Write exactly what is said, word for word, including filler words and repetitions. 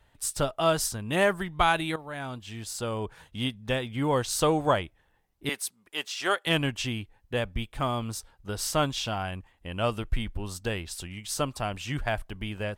to us and everybody around you. So you that you are so right. It's it's your energy that becomes the sunshine in other people's days. So you sometimes you have to be that